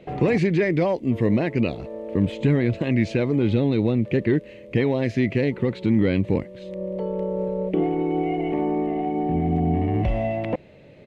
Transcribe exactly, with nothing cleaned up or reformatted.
Lacey J. Dalton from Mackinac. From Stereo ninety-seven, there's only one kicker, K Y C K, Crookston, Grand Forks.